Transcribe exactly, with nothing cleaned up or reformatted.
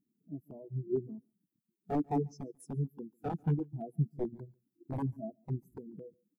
erfahren wir noch. Heute seit siebenundfünfzigtausend Kinder in den Herkunftsländern